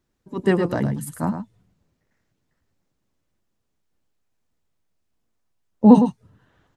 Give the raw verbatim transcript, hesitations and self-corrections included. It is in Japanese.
残ってることありますか？お、